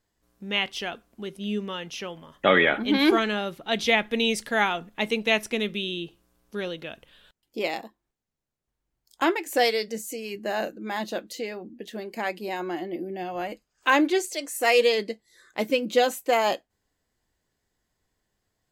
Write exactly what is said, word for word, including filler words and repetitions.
matchup with Yuma and Shoma. Oh, yeah. In mm-hmm. front of a Japanese crowd. I think that's going to be really good. Yeah. I'm excited to see the, the matchup, too, between Kageyama and Uno. I, I'm just excited. I think just that